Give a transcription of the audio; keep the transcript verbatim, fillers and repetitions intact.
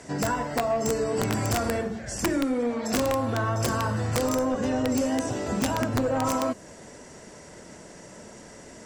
My fall will be coming soon. Oh my, my, oh hell yes, gotta put on